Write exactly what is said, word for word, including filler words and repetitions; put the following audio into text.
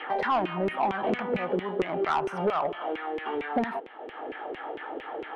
at home move on and compare the woodworm files as well. Then